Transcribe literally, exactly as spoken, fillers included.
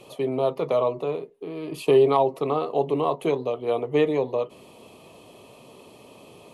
filmlerde de herhalde e, şeyin altına odunu atıyorlar yani veriyorlar.